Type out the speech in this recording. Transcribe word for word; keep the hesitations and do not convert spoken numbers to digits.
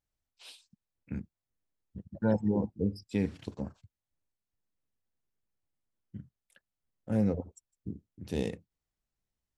うん。ドライブエスケープとか、うん、ああいうのが好きで、